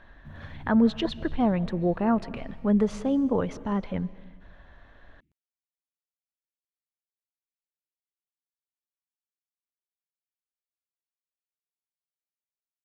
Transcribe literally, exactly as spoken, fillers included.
and was just preparing to walk out again when the same voice bade him,